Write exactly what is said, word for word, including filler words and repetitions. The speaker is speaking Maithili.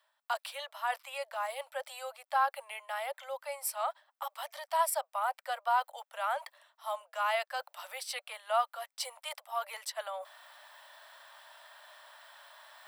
अखिल भारतीय गायन प्रतियोगिताक निर्णायक लोकनिसँ अभद्रतासँ बात करबाक उपरान्त हम गायकक भविष्यकेँ लऽ कऽ चिन्तित भऽ गेल छलहुँ।